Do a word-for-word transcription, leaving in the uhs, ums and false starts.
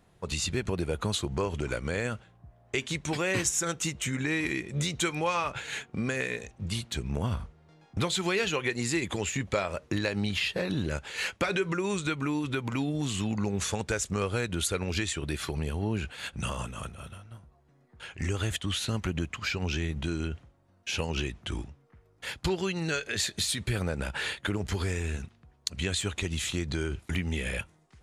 anticipé pour des vacances au bord de la mer et qui pourrait s'intituler « Dites-moi, mais dites-moi ». Dans ce voyage organisé et conçu par la Michel, pas de blues, de blues, de blues où l'on fantasmerait de s'allonger sur des fourmis rouges. Non, non, non, non, non. Le rêve tout simple de tout changer, de changer tout. Pour une super nana que l'on pourrait bien sûr qualifier de lumière.